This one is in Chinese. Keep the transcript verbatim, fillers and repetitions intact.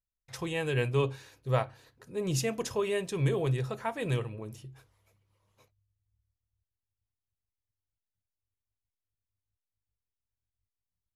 抽烟的人都对吧？那你先不抽烟就没有问题，喝咖啡能有什么问题？